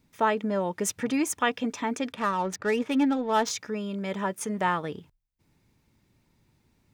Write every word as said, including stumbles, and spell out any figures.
Fied milk is produced by contented cows grazing in the lush green mid-Hudson Valley.